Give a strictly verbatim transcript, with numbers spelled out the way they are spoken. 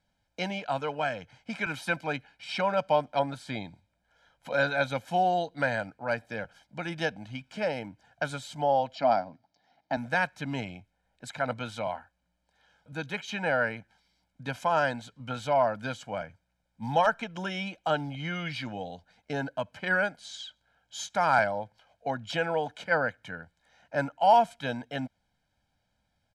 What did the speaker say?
any other way. He could have simply shown up on, on the scene as, as a full man right there. But he didn't. He came as a small child. And that, to me, is kind of bizarre. The dictionary defines bizarre this way: markedly unusual in appearance, style, or general character, and often in